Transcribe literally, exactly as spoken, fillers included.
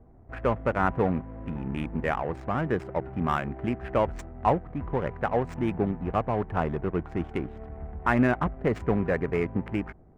Klebstoffberatung, die neben der Auswahl des optimalen Klebstoffs auch die korrekte Auslegung ihrer Bauteile berücksichtigt. Eine Abtestung der gewählten Klebstoffe